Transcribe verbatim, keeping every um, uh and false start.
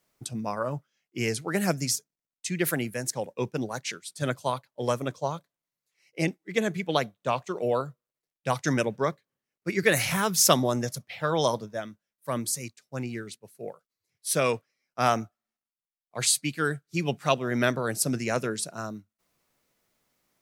tomorrow is we're going to have these two different events called open lectures, ten o'clock, eleven o'clock. And you're going to have people like Doctor Orr, Doctor Middlebrook, but you're going to have someone that's a parallel to them from, say, twenty years before. So um, our speaker, he will probably remember, and some of the others, um,